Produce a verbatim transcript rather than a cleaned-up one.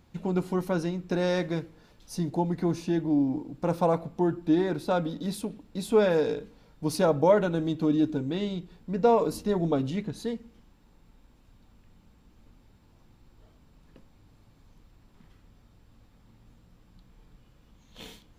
quando eu for fazer a entrega, assim, como que eu chego para falar com o porteiro, sabe? Isso, isso é... Você aborda na mentoria também? Me dá... Você tem alguma dica, sim?